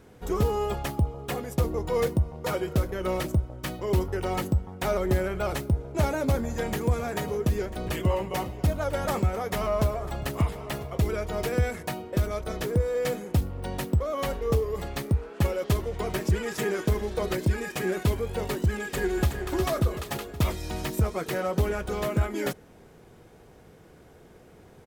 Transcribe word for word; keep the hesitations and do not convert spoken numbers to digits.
Sapa que era bolha toda minha